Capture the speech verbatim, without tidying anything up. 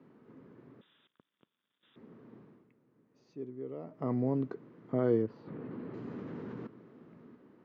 сервера амонг ас